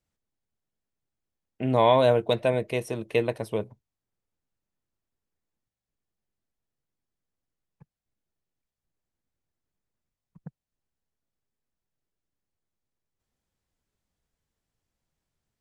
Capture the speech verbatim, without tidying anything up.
No, a ver, cuéntame qué es el, qué es la cazuela.